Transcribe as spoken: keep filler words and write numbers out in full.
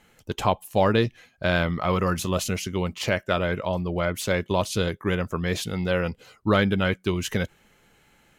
the top forty. Um, I would urge the listeners to go and check that out on the website. Lots of great information in there, and rounding out those kind of